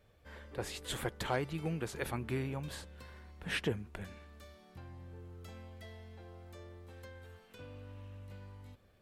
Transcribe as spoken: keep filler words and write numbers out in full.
dass ich zur Verteidigung des Evangeliums bestimmt bin.